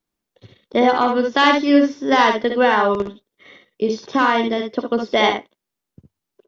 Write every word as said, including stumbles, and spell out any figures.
The oversized shoe slammed the ground each time they took a step.